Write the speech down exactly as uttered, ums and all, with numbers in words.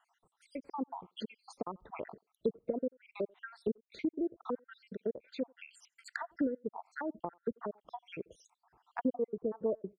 For example, software is demonstrated in two unrelated ways. Customers will sidebar with other countries. Another example is